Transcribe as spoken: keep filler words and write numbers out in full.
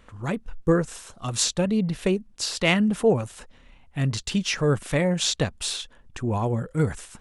ripe birth of studied fate stand forth, and teach her fair steps to our earth.